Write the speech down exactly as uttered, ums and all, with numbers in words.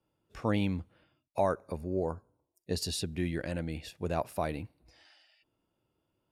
supreme art of war is to subdue your enemies without fighting.